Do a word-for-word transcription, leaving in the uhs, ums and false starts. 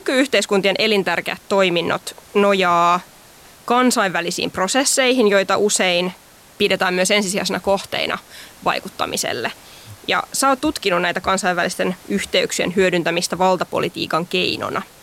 Yhteiskuntien elintärkeät toiminnot nojaa kansainvälisiin prosesseihin, joita usein pidetään myös ensisijaisena kohteina vaikuttamiselle. Ja sä oot tutkinut näitä kansainvälisten yhteyksien hyödyntämistä valtapolitiikan keinona.